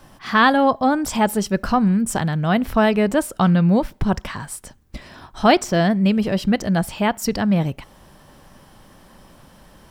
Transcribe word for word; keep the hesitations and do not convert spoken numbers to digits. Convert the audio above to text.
Hallo und herzlich willkommen zu einer neuen Folge des On the Move Podcast. Heute nehme ich euch mit in das Herz Südamerika.